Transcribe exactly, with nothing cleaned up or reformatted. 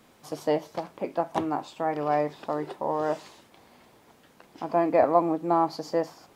Narcissist. I picked up on that straight away. Sorry, Taurus. I don't get along with narcissists.